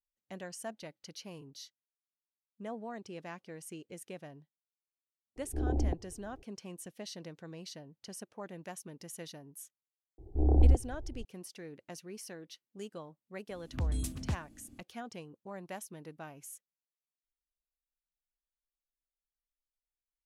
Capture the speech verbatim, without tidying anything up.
and are subject to change. No warranty of accuracy is given. This content does not contain sufficient information to support investment decisions. It is not to be construed as research, legal, regulatory, tax, accounting, or investment advice.